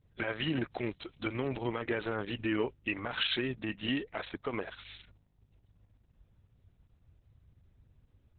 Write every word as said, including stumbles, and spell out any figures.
La ville compte de nombreux magasins vidéo et marchés dédiés à ce commerce.